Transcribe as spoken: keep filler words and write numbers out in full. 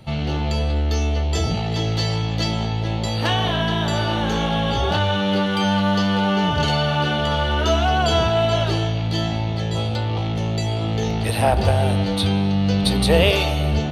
It happened today.